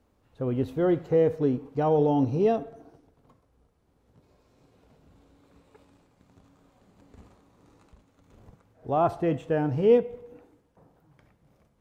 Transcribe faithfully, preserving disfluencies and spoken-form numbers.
So we just very carefully go along here. Last edge down here.